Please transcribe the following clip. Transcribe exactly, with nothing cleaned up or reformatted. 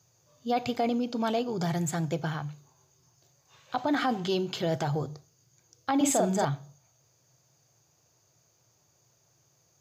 या ठिकाणी मी तुम्हाला एक उदाहरण सांगते पहा. आपण हा गेम खेळत आहोत आणि समजा